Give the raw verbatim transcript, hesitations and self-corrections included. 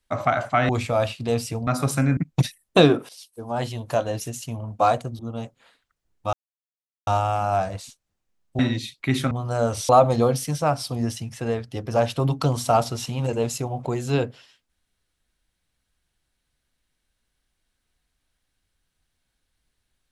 Fa- Faz Poxa, eu acho que deve ser um. na sua sanidade. Eu imagino, cara, deve ser assim, um baita duro, né? Mas Questionar. uma das lá, melhores sensações assim que você deve ter, apesar de todo o cansaço assim, né? Deve ser uma coisa.